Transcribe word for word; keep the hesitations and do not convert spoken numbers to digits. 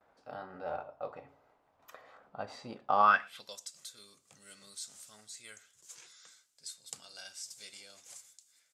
And uh, okay, I see I forgot to remove some phones here. This was my last video